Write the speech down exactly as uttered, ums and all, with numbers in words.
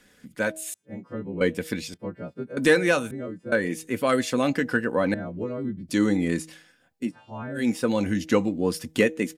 That's an incredible way to finish this podcast. The only other thing I would say is if I was Sri Lanka cricket right now, what I would be doing is, is hiring someone whose job it was to get this